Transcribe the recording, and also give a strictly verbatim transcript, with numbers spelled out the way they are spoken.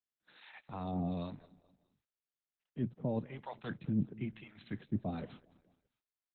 Uh, it's called April thirteenth, eighteen sixty-five.